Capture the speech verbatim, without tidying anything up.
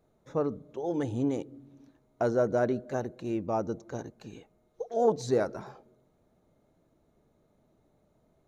फिर दो महीने अज़ादारी करके इबादत करके बहुत ज़्यादा